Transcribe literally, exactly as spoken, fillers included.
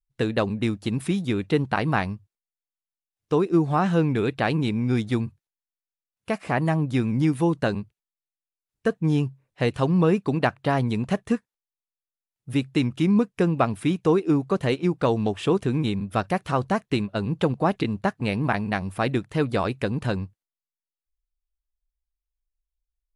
tự động điều chỉnh phí dựa trên tải mạng. Tối ưu hóa hơn nữa trải nghiệm người dùng. Các khả năng dường như vô tận. Tất nhiên, hệ thống mới cũng đặt ra những thách thức. Việc tìm kiếm mức cân bằng phí tối ưu có thể yêu cầu một số thử nghiệm và các thao tác tiềm ẩn trong quá trình tắc nghẽn mạng nặng phải được theo dõi cẩn thận.